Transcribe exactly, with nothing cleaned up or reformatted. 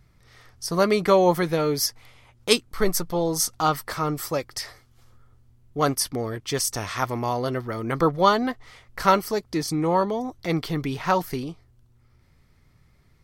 So let me go over those eight principles of conflict once more, just to have them all in a row. Number one, conflict is normal and can be healthy.